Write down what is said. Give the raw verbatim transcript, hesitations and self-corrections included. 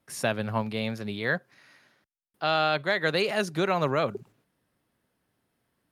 seven home games in a year. Uh, Greg, are they as good on the road?